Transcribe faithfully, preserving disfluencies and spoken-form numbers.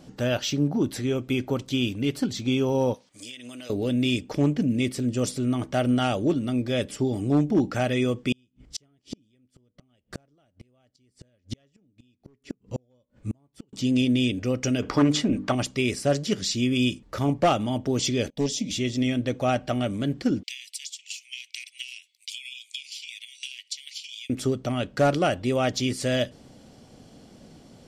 다 신구 트리오 비코르티 네틀시게요 니르고나 원니 콘든 네틀 조슬낭 타르나 울낭가 추 ngombu 카레요 비 장시 임초 땅 카르라 데와치서 자중기 고추 망초 징이니 로트네 폰친 땅스테 서지 시위 캄파 망포시게 도식 시즈니온데 과 땅 멘틀 임초 땅 카르라 데와치서